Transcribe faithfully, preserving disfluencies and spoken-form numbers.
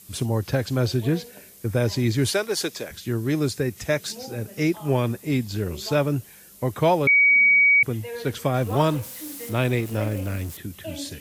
some more text messages, if that's easier. Send us a text. Your real estate texts at eight one eight zero seven or call us at six five one, nine eight nine, nine two two six.